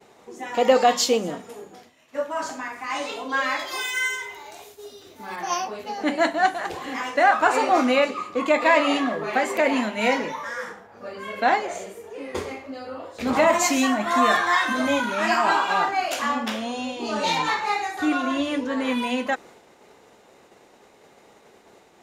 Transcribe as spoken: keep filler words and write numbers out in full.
Cadê o gatinho? Eu posso marcar aí? Eu marco. Marco. Então, passa a mão nele. Ele quer carinho. Faz carinho nele. Faz. No gatinho aqui, ó. No neném, ó. ó. Neném. Que lindo, neném.